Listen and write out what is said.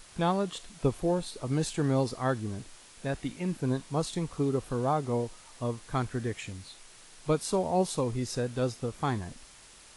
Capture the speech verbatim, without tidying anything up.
acknowledged the force of Mister Mill's argument that the infinite must include a farrago of contradictions. But so also, he said, does the finite.